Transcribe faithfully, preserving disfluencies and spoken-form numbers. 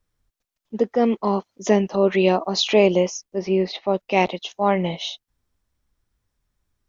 The gum of "Xanthoria australis" was used for carriage varnish.